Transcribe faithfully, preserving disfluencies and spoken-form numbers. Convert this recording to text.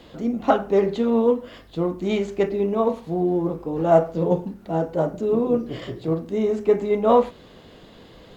Timpal jul, surtis que tu no fur, colatum patatum, surtis que tu no